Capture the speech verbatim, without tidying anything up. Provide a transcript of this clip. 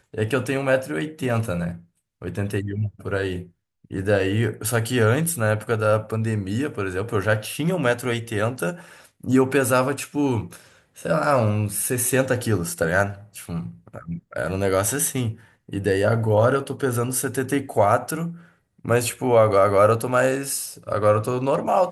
É que eu tenho um metro e oitenta, né? Oitenta e um por aí. E daí, só que antes, na época da pandemia, por exemplo, eu já tinha um metro e oitenta e eu pesava, tipo, sei lá, uns sessenta quilos, tá ligado? Tipo, era um negócio assim. E daí agora eu tô pesando setenta e quatro, mas, tipo, agora, agora eu tô mais. Agora eu tô normal.